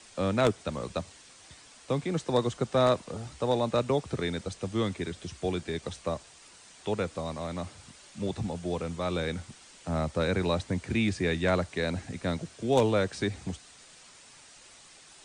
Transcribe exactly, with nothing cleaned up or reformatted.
ö, näyttämöltä. Tämä on kiinnostavaa, koska tämä, tavallaan tämä doktriini tästä vyönkiristyspolitiikasta todetaan aina muutaman vuoden välein ää, tai erilaisten kriisien jälkeen ikään kuin kuolleeksi. Musta